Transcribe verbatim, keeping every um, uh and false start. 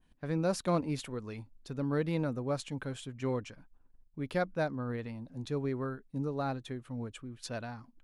Having thus gone eastwardly to the meridian of the western coast of Georgia, we kept that meridian until we were in the latitude from which we set out.